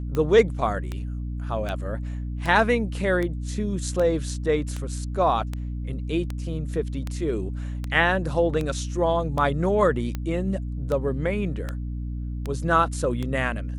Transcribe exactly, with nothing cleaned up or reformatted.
The Whig Party, however, having carried two slave states for Scott in eighteen fifty-two and holding a strong minority in the remainder, was not so unanimous.